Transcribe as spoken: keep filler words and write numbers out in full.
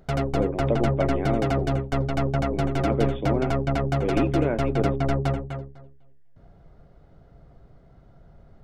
de pronto acompañado con, con una persona, películas así, pero